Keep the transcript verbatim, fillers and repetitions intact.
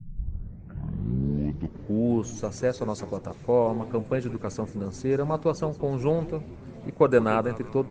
Custos, acesso à nossa plataforma, campanha de educação financeira, uma atuação conjunta e coordenada entre todos